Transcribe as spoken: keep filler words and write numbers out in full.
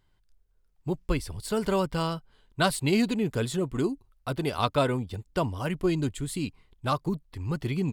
ముప్పై సంవత్సరాల తర్వాత నా స్నేహితుడిని కలిసినప్పుడు అతని ఆకారం ఎంత మారిపోయిందో చూసి నాకు దిమ్మ తిరిగింది.